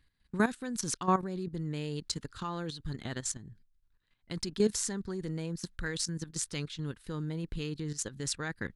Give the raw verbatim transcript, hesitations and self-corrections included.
Reference has already been made to the collars upon Edison, and to give simply the names of persons of distinction would fill many pages of this record.